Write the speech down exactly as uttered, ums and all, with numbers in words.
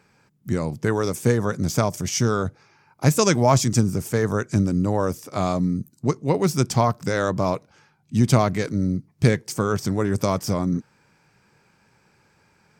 you know, they were the favorite in the South for sure. I still think Washington's the favorite in the North. Um, what, what was the talk there about Utah getting picked first, and what are your thoughts on?